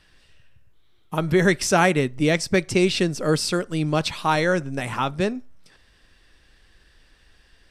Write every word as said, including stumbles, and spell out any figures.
I'm very excited. The expectations are certainly much higher than they have been.